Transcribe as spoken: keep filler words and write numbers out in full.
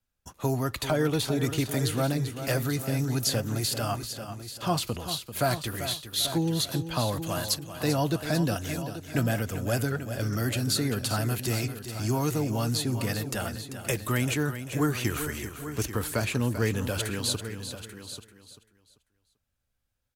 who work tirelessly to keep things running, everything would suddenly stop. Hospitals, factories, schools, and power plants, they all depend on you. No matter the weather, emergency, or time of day, you're the ones who get it done. At Grainger, we're here for you with professional-grade industrial support.